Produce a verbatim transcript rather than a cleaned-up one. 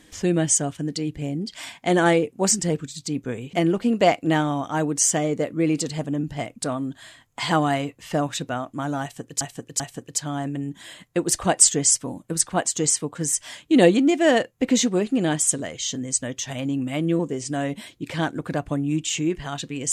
threw myself in the deep end and I wasn't able to debrief. And looking back now, I would say that really did have an impact on how I felt about my life at the time, at the time, at the time. And it was quite stressful. It was quite stressful because, you know, you never, because you're working in isolation, there's no training manual, there's no, you can't look it up on YouTube, how to be a